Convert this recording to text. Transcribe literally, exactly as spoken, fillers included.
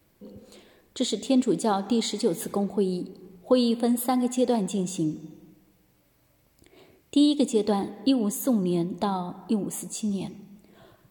这是天主教第十九次公会议，会议分三个阶段进行。第一个阶段，一五四五年到一五四七年，